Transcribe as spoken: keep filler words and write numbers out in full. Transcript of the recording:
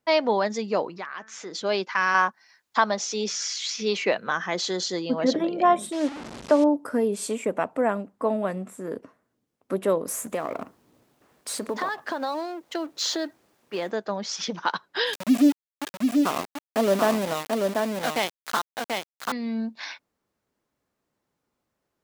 那母蚊子有牙齿，所以它它们吸吸血吗？还是是因为什我觉得应么原因？该是都可以吸血吧，不然公蚊子不就死掉了，吃不饱。它可能就吃别的东西吧。好，那轮到你了，那轮到你了。OK，好，OK，好，嗯。